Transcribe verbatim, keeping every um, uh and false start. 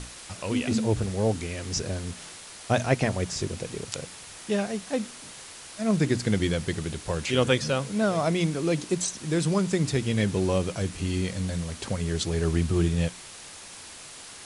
oh, yeah. these open world games, and I, I can't wait to see what they do with it. Yeah, I, I, I don't think it's going to be that big of a departure. You don't think so? No, I mean, like it's there's one thing taking a beloved I P and then like twenty years later rebooting it.